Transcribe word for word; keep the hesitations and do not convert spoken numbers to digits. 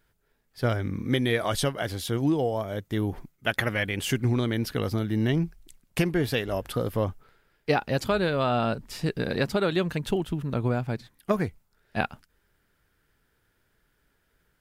Så, øhm, men øh, og så, altså, så udover, at det jo, hvad kan der være, det er en sytten hundrede mennesker eller sådan noget lignende, ikke? Kæmpe sal at optræde for. Ja, jeg tror, det var, t- jeg tror, det var lige omkring to tusind, der kunne være, faktisk. Okay. Ja.